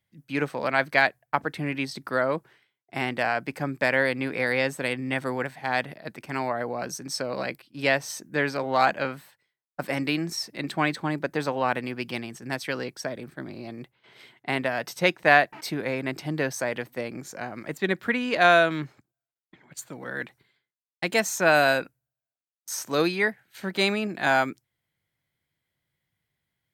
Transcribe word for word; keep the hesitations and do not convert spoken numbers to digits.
beautiful, and I've got opportunities to grow and uh, become better in new areas that I never would have had at the kennel where I was. And so, like, yes, there's a lot of of endings in twenty twenty, but there's a lot of new beginnings, and that's really exciting for me. And and uh, to take that to a Nintendo side of things, um, it's been a pretty um, what's the word? I guess uh, slow year for gaming. Um,